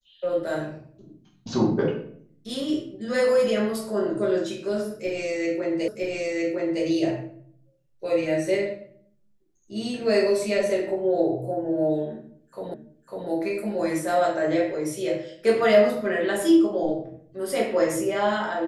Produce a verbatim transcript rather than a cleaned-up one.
Total. Súper. Y luego iríamos con, con los chicos eh, de cuente, eh, de cuentería, podría ser. Y luego sí hacer como, como, como que, como esa batalla de poesía, que podríamos ponerla así, como, no sé, poesía